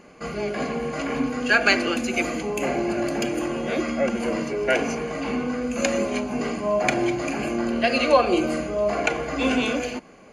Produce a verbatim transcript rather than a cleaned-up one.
Should I bite or take it? Hmm? I was going to price. Like, do you want meat? Mm-hmm.